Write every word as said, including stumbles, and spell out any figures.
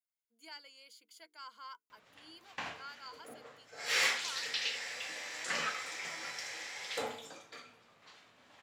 विद्यालये शिक्षकाः अतीव प्रकाराः सन्ति।